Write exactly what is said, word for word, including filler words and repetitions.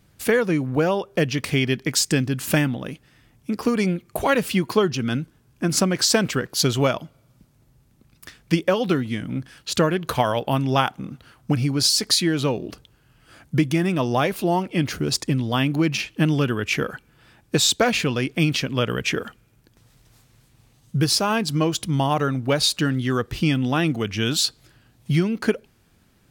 fairly well-educated extended family, including quite a few clergymen and some eccentrics as well. The elder Jung started Carl on Latin when he was six years old, beginning a lifelong interest in language and literature, especially ancient literature. Besides most modern Western European languages, Jung could